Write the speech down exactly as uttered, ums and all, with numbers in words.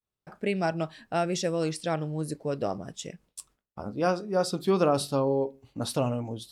primarno a, više voliš stranu muziku od domaće? Ja, ja sam ti odrastao na stranoj muzici.